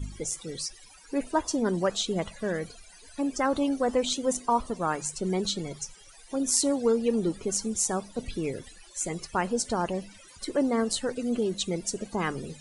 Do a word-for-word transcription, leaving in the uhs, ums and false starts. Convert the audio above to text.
sisters, reflecting on what she had heard, and doubting whether she was authorized to mention it, when Sir William Lucas himself appeared, sent by his daughter to announce her engagement to the family.